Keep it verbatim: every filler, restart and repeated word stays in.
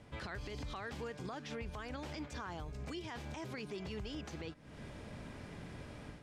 Carpet, hardwood, luxury vinyl, and tile. We have everything you need to make